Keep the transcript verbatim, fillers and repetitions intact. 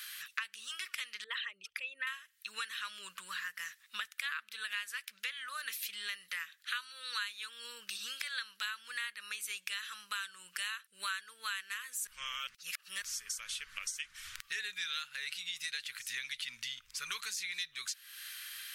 ag hinga kan lahani kaina iwan hamudu haga matka Abdul Razak Bello na Finlanda hamun wayangu gi hinga lamba muna da mai zai ga hambano ga wanu wana ya c'est sachet plastique ele dira hayaki gite da cikati yanga kindi sanoka sigine dox